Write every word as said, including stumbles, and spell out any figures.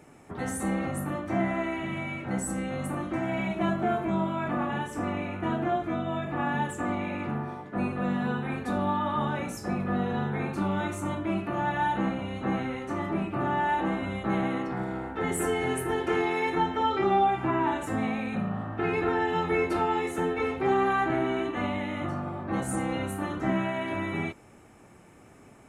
This is the day, this is the day that the Lord has made, that the Lord has made. We will rejoice, we will rejoice and be glad in it, and be glad in it. This is the day that the Lord has made. We will rejoice and be glad in it. This is the day.